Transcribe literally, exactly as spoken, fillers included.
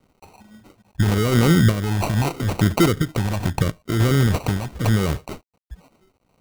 Generalment va evolucionar l'estructura criptogràfica usant un esquema per nodat.